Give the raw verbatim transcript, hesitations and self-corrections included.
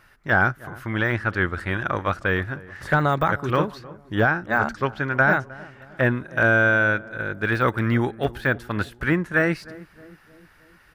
Ja, ja, Formule één gaat weer beginnen. Oh, wacht even. Ze gaan naar Baku, dat klopt. Ja, ja, dat klopt inderdaad. Ja. En uh, uh, er is ook een nieuwe opzet van de sprintrace.